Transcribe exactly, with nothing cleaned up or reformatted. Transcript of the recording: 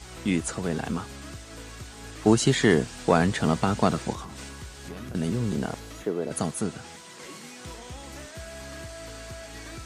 预测未来吗？伏羲氏完成了八卦的符号，原本的用意呢是为了造字的。